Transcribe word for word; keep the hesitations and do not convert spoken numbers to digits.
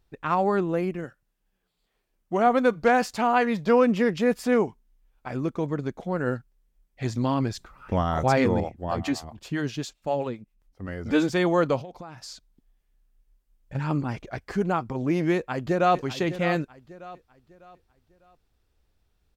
An hour later, we're having the best time. He's doing jiu-jitsu. I look over to the corner. His mom is crying wow, quietly. Cool. Wow. Like just tears just falling. It's amazing. Doesn't say a word the whole class. And I'm like, I could not believe it. I get up, we I shake hands. Up, I get up, I get up, I get up.